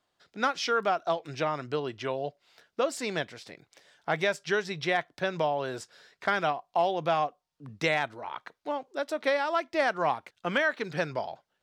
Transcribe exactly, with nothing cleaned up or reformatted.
but not sure about Elton John and Billy Joel. Those seem interesting. I guess Jersey Jack Pinball is kind of all about dad rock. Well, that's okay. I like dad rock. American Pinball.